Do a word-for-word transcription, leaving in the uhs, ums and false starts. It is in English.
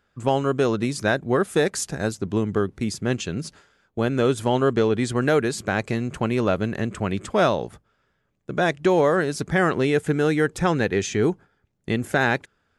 vulnerabilities that were fixed, as the Bloomberg piece mentions, when those vulnerabilities were noticed back in twenty eleven and twenty twelve. The backdoor is apparently a familiar Telnet issue. In fact,